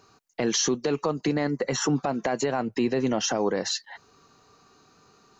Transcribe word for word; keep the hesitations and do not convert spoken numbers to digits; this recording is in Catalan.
El sud del continent és un pantà gegantí de dinosaures.